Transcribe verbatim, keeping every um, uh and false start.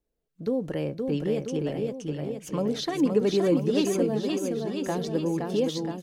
Добрая, приветливая, с малышами говорила весело, каждого утешила,